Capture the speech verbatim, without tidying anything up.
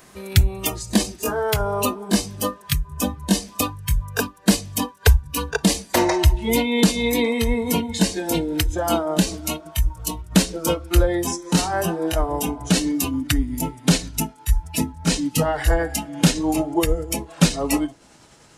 Kingston Town, the place I long to be. If I had your word, I would